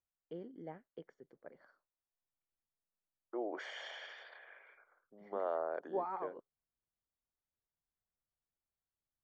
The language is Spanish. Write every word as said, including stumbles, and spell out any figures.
El, la ex de tu pareja. Ush, marica. Wow.